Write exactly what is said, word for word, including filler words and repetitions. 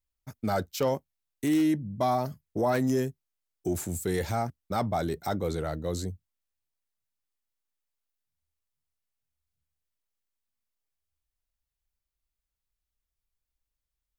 na-achọ ịbawanye ofufe ha n'abalị a gọziri agọzi.